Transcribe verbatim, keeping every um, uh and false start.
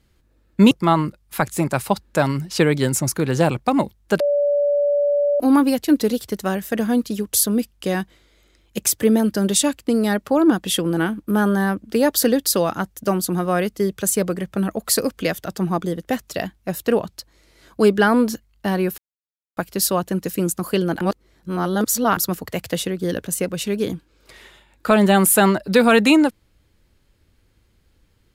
Mitt man faktiskt inte har fått den kirurgin som skulle hjälpa mot det. Och man vet ju inte riktigt varför. Det har inte gjort så mycket experimentundersökningar på de här personerna. Men det är absolut så att de som har varit i placebogruppen har också upplevt att de har blivit bättre efteråt. Och ibland är det ju faktiskt så att det inte finns någon skillnad mellan alla som har fått äkta kirurgi eller placebokirurgi. Karin Jensen, du har i din